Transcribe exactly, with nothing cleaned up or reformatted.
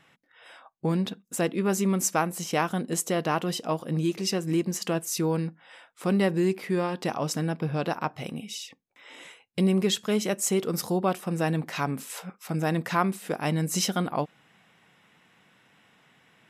Und seit über siebenundzwanzig Jahren ist er dadurch auch in jeglicher Lebenssituation von der Willkür der Ausländerbehörde abhängig. In dem Gespräch erzählt uns Robert von seinem Kampf, von seinem Kampf für einen sicheren Aufenthalt.